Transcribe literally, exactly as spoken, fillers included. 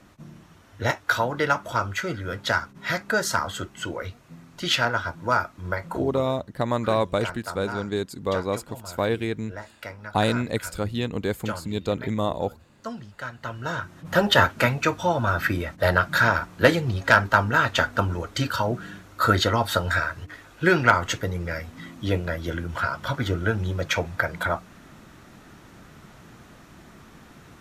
และเขาได้รับความช่วยเหลือจากแฮกเกอร์สาวสุดสวยที่ใช้รหัสว่า Mako. Oder kann man da beispielsweise, wenn wir jetzt über SARS-C o V zwei reden, einen extrahieren und der funktioniert dann immer auch. ต้องหนีการตามล่าทั้งจากแก๊งเจ้าพ่อมาเฟียและนักฆ่าและยังหนีการตามล่าจากตำรวจที่เขาเคยจะรอบสังหารเรื่องราวจะเป็นยังไงยังไงอย่าลืมหาภาพยนตร์เรื่องนี้มาชมกันครับ